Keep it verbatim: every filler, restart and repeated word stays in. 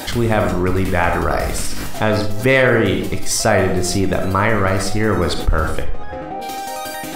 We have really bad rice. I was very excited to see that my rice here was perfect.